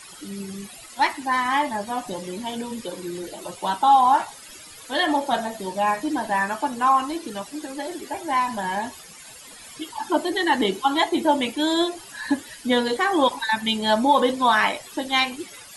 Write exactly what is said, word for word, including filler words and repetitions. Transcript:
um, rách ra ấy là do kiểu mình hay nuôi kiểu mình nó quá to ấy. Với lại một phần là kiểu gà khi mà gà nó còn non ấy thì nó cũng sẽ dễ bị rách ra mà. Thôi tất nhiên là để con nhất thì thôi mình cứ nhờ người khác luộc mà mình uh, mua ở bên ngoài cho nhanh.